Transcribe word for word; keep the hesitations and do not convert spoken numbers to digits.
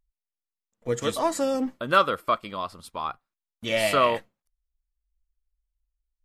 Which was awesome. Another fucking awesome spot. Yeah. So,